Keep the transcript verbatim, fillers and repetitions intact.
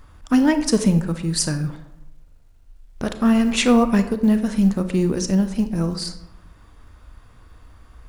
I like to think of you so, but I am sure I could never think of you as anything else.